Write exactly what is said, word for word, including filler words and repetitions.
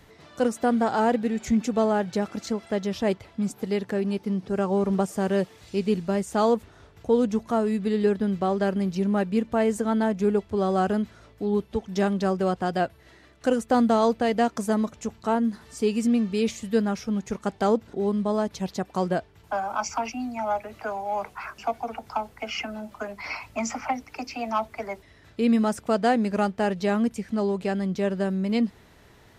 Кыргызстанда ар бир үчүнчү бала жакырчылыкта жашайт. Министрлер кабинетинин төрага орун басары Эдил Байсалов колу жука үй бүлөлөрдүн балдарынын жыйырма бир пайызы гана жөлөк пул аларын улуттук жаңжал деп атады. Кыргызстанда алты айда кызамык жуккан сегиз миң беш жүздөн ашуун учур катталып, он бала чарчап калды. Осложнениялар өтө оор, сокурлукка алып келиши мүмкүн, энцефалитке чейин алып келет. Эми Москвада мигранттар жаңы технологиянын жардамы менен